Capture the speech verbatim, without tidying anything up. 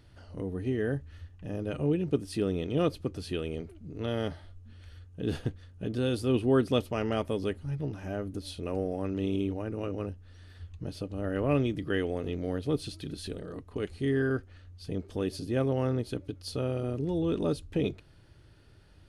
over here. And, uh, oh, we didn't put the ceiling in. You know, let's put the ceiling in. Nah. I just, I just, as those words left my mouth, I was like, I don't have the snow on me. Why do I want to mess up? All right, well, I don't need the gray one anymore. So let's just do the ceiling real quick here. Same place as the other one, except it's uh, a little bit less pink.